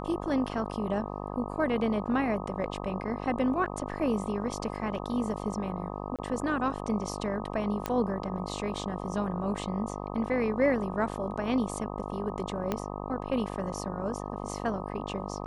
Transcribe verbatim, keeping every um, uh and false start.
People in Calcutta, who courted and admired the rich banker, had been wont to praise the aristocratic ease of his manner, which was not often disturbed by any vulgar demonstration of his own emotions, and very rarely ruffled by any sympathy with the joys, or pity for the sorrows, of his fellow creatures.